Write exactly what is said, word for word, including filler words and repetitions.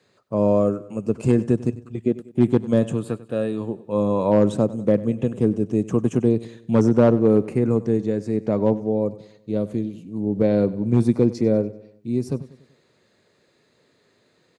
और मतलब खेलते थे, क्रिकेट क्रिकेट मैच हो सकता है हो- और साथ में बैडमिंटन खेलते थे। छोटे छोटे मज़ेदार खेल होते हैं जैसे टग ऑफ वॉर या फिर वो म्यूजिकल चेयर, ये सब।